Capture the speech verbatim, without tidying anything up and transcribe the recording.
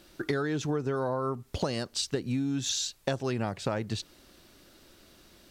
areas where there are plants that use ethylene oxide to